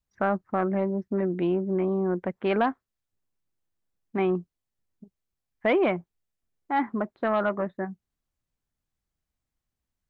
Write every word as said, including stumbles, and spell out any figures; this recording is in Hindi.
ऐसा फल है जिसमें बीज नहीं होता, केला? नहीं। सही है। eh, बच्चा वाला क्वेश्चन।